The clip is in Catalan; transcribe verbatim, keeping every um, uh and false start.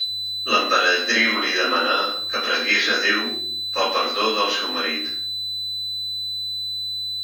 L'emperadriu li demanà que pregués a Déu pel perdó del seu marit.